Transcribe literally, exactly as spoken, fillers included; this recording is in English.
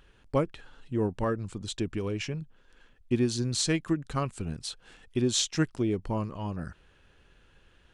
But, your pardon for the stipulation, it is in sacred confidence, it is strictly upon honor.